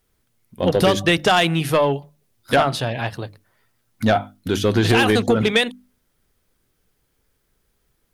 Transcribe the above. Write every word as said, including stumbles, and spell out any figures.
Want Op dat, dat is... detailniveau gaan ja. zij eigenlijk. Ja, dus dat is, is heel eigenlijk een compliment.